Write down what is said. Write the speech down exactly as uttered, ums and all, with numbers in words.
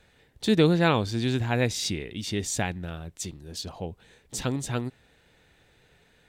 就是刘克襄老师，就是他在写一些山啊景的时候，常常